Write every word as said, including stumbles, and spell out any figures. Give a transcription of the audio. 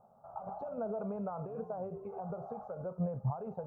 अबचल नगर में नांदेड़ साहिब के अंदर सिख संगत ने भारी